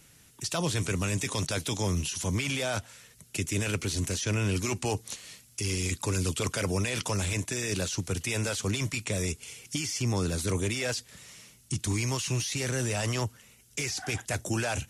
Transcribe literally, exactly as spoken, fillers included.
Estamos en permanente contacto con su familia, que tiene representación en el grupo, eh, con el doctor Carbonell, con la gente de las supertiendas Olímpica, de Ísimo, de las droguerías, y tuvimos un cierre de año espectacular.